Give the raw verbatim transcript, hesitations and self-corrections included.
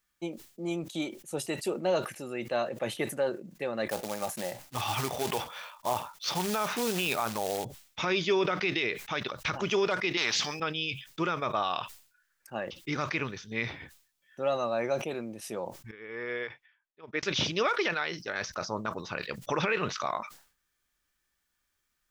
人気、そしてちょ長く続いたやっぱ秘訣だではないかと思いますね。なるほど。あ、そんな風にあのパイ上だけで、パイとか卓上だけでそんなにドラマが描けるんですね。はい、ドラマが描けるんですよ。へえ。でも別に死ぬわけじゃないじゃないですか。そんなことされても殺されるんですか？